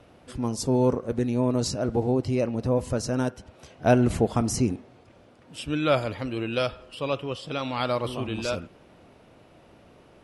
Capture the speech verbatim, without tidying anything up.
منصور بن يونس البهوتي المتوفى سنة ألف وخمسين. بسم الله، الحمد لله، والصلاة والسلام على رسول الله.